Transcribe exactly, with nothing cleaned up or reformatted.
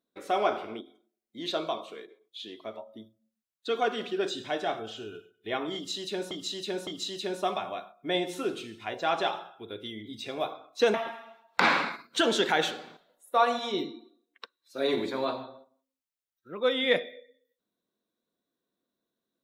三万平米，依山傍水，是一块宝地。这块地皮的起拍价格是两亿七千四亿七千四亿七千三百万，每次举牌加价不得低于一千万。现在正式开始。三亿，三亿五千万，十个亿。